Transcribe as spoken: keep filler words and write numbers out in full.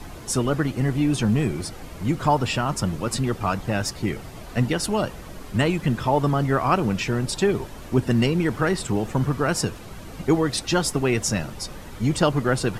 Celebrity interviews or news, you call the shots on what's in your podcast queue. And guess what? Now you can call them on your auto insurance too, with the Name Your Price tool from Progressive. It works just the way it sounds. You tell Progressive